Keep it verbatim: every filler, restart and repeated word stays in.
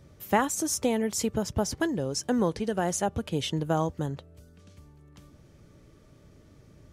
fast as standard C plus plus Windows and multi-device application development.